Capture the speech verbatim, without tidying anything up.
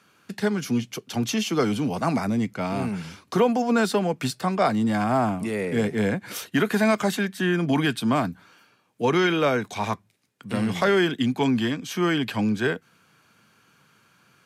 시스템을 중 정치 이슈가 요즘 워낙 많으니까 음. 그런 부분에서 뭐 비슷한 거 아니냐. 예. 예, 예. 이렇게 생각하실지는 모르겠지만 월요일 날 과학, 그다음에 음. 화요일 인권기행, 수요일 경제